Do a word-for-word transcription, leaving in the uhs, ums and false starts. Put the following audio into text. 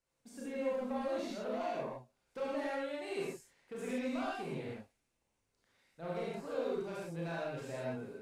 It's to be an open violation of the Bible. Don't marry your niece, because they're going to be mocking you. Now, again, clearly the person did not understand the,